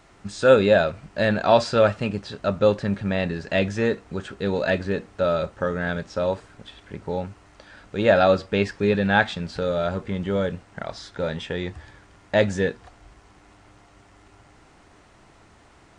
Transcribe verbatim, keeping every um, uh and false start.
So yeah, and also I think it's a built-in command is exit, which it will exit the program itself, which is pretty cool. But yeah, that was basically it in action, so I hope you enjoyed. Here, I'll go ahead and show you. Exit.